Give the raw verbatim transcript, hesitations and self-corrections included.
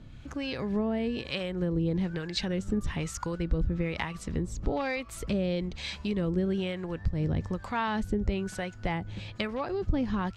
Roy and Lillian have known each other since high school. They both were very active in sports, and you know, Lillian would play like lacrosse and things like that, and Roy would play hockey.